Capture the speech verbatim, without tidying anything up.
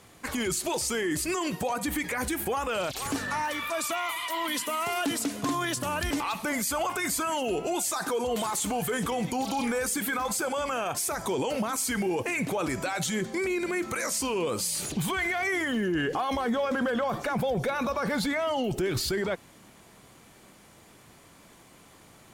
Vocês não podem ficar de fora. Aí foi só um Stories, um Stories. Atenção, atenção! O Sacolão Máximo vem com tudo nesse final de semana. Sacolão Máximo, em qualidade mínima em preços. Vem aí! A maior e melhor cavalgada da região. Terceira